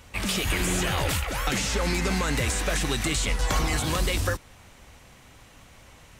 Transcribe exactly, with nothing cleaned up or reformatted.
Kick himself. A Show Me the Monday special edition. Premieres Monday for